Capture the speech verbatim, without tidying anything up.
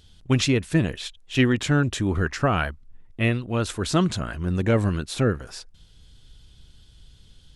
When she had finished, she returned to her tribe and was for some time in the government service.